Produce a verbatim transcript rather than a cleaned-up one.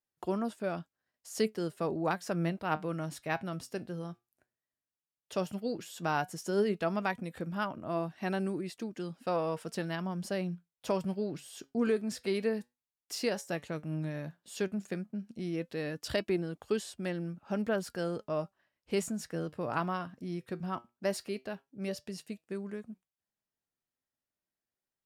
grundlovsfører, sigtet for uagtsom manddrab under skærpende omstændigheder. Torsten Ruus var til stede i dommervagten i København, og han er nu i studiet for at fortælle nærmere om sagen. Torsten Ruus, ulykken skete tirsdag klokken sytten femten i et øh, trebindet kryds mellem Håndbladsgade og Hessensgade på Amager i København. Hvad skete der mere specifikt ved ulykken?